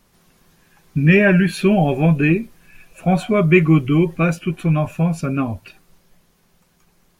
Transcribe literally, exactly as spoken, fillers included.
Né à Luçon en Vendée, François Bégaudeau passe toute son enfance à Nantes.